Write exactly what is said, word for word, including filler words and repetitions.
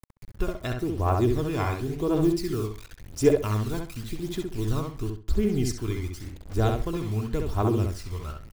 তা এত বাজেভাবে আয়োজন করা হয়েছিল যে আমরা কিছু কিছু প্রধান তথ্যই মিস করে গেছি, যার ফলে মনটা ভালো লাগছিল না।